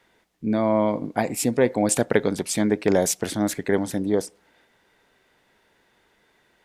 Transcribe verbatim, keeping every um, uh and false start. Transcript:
No, hay- siempre hay como esta preconcepción de que las personas que creemos en Dios